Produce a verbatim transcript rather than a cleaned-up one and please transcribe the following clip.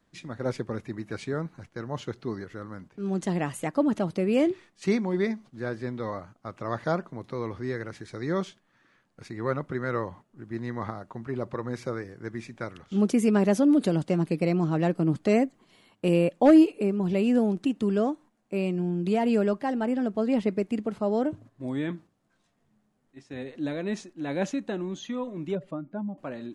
Muchísimas gracias por esta invitación a este hermoso estudio, realmente. Muchas gracias. ¿Cómo está usted? ¿Bien? Sí, muy bien. Ya yendo a, a trabajar, como todos los días, gracias a Dios. Así que, bueno, primero vinimos a cumplir la promesa de, de visitarlos. Muchísimas gracias. Son muchos los temas que queremos hablar con usted. Eh, hoy hemos leído un título en un diario local. Mariano, ¿lo podrías repetir, por favor? Muy bien. Dice, la, la Gaceta anunció un día fantasma para el